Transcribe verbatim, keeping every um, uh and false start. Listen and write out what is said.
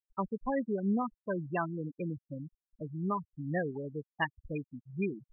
I suppose you are not so young and innocent as not to know where this fact places you.